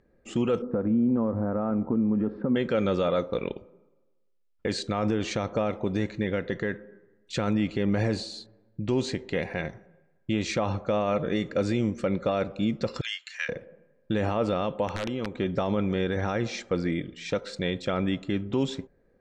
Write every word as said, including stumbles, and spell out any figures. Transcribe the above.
सूरत तरीन और हैरान कुन मुजस्समे का नज़ारा करो। इस नादिर शाहकार को देखने का टिकट चांदी के महज दो सिक्के हैं। ये शाहकार एक अजीम फनकार की तख्लीक है, लिहाजा पहाड़ियों के दामन में रिहाइश पजीर शख्स ने चांदी के दो सिक्के